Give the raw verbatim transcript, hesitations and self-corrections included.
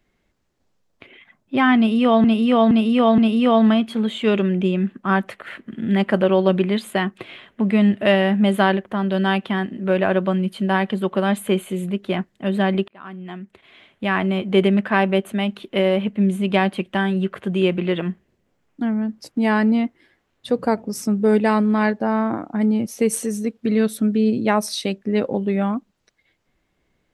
Yani iyi ol, iyi ol, iyi ol, iyi olmaya çalışıyorum diyeyim. Artık ne kadar olabilirse. Bugün e, mezarlıktan dönerken böyle arabanın içinde herkes o kadar sessizdi ki. Özellikle annem. Yani dedemi kaybetmek e, hepimizi gerçekten yıktı diyebilirim. Evet, yani çok haklısın. Böyle anlarda hani sessizlik biliyorsun bir yaz şekli oluyor.